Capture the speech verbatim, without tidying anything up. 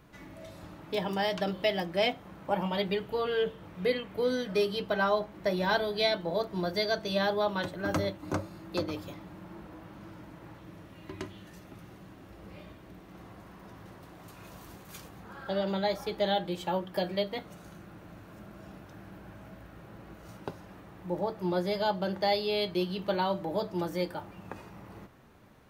ये हमारे दम पे लग गए और हमारे बिल्कुल बिल्कुल देगी पुलाव तैयार हो गया है। बहुत मज़े का तैयार हुआ माशाल्लाह से। ये देखिए अब हमारा इसी तरह डिश आउट कर लेते। बहुत मज़े का बनता है ये देगी पुलाव, बहुत मज़े का।